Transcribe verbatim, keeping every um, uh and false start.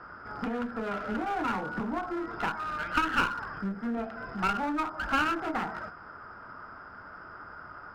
平成、令和を共に生きた母、娘、孫のさん世代。